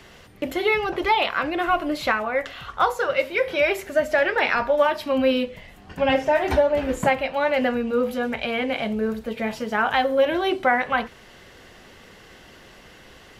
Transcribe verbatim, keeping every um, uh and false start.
Continuing with the day, I'm gonna hop in the shower. Also, if you're curious, because I started my Apple Watch when we when I started building the second one and then we moved them in and moved the dressers out, I literally burnt like